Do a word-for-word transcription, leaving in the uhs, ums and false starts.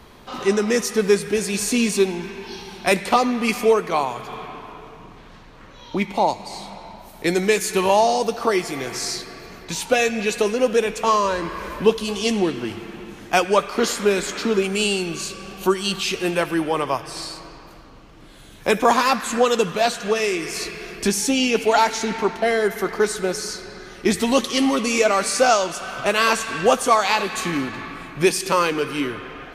in the midst of this busy season and come before God, we pause in the midst of all the craziness to spend just a little bit of time looking inwardly at what Christmas truly means for each and every one of us. And perhaps one of the best ways to see if we're actually prepared for Christmas is to look inwardly at ourselves and ask, what's our attitude this time of year?